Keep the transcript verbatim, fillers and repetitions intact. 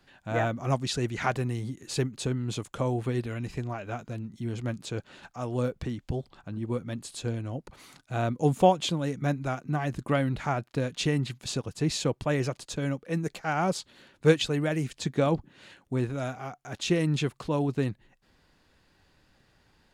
Um, yeah. And obviously, if you had any symptoms of COVID or anything like that, then you was meant to alert people and you weren't meant to turn up. Um, unfortunately, it meant that neither ground had uh, changing facilities, so players had to turn up in the cars, virtually ready to go, with uh, a change of clothing